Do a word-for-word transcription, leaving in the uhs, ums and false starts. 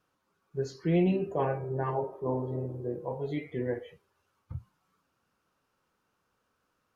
The screening car now flows in the opposite direction.